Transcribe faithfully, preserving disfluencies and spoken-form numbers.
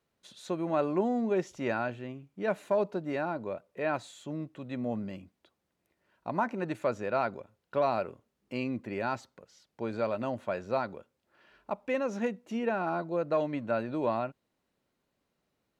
sob uma longa estiagem e a falta de água é assunto de momento. A máquina de fazer água, claro, entre aspas, pois ela não faz água, apenas retira a água da umidade do ar